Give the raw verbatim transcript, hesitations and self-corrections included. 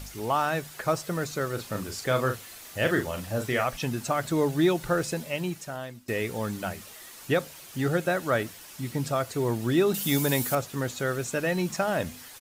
live customer service from Discover. Everyone has the option to talk to a real person anytime, day or night. Yep, you heard that right. You can talk to a real human in customer service at any time.